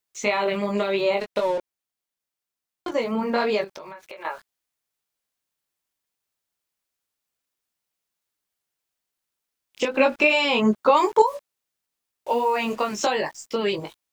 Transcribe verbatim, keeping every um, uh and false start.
sea de mundo abierto, de mundo abierto más que nada. Yo creo que en compu o en consolas, tú dime.